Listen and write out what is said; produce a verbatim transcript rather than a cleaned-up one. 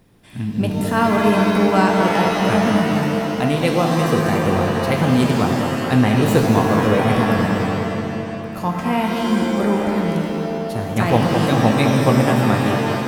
เม็ดข้าวเรียงตัวเอออะไรขนาดนั้นอันนี้เรียกว่าไม่สนใจตัวใช้คำนี้ดีกว่าอันไหนรู้สึกเหมาะกับตัวเองให้ทำอะไรขอแค่ให้รู้ทันใช่อย่างผมอย่างผมเองเป็นคนไม่นั่งสมาธิ